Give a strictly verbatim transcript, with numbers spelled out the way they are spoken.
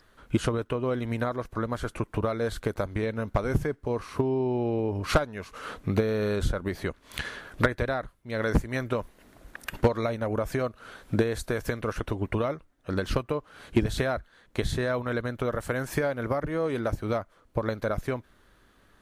y sobre todo eliminar los problemas estructurales que también padece por sus años de servicio. Reiterar mi agradecimiento por la inauguración de este centro sociocultural, el del Soto, y desear que sea un elemento de referencia en el barrio y en la ciudad por la interacción